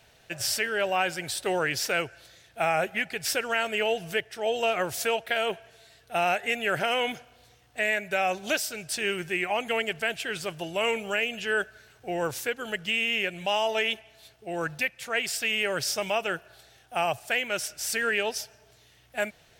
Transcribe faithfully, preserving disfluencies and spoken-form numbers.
serializing stories. So uh, you could sit around the old Victrola or Philco uh, in your home and uh, listen to the ongoing adventures of the Lone Ranger or Fibber McGee and Molly or Dick Tracy or some other uh, famous serials. And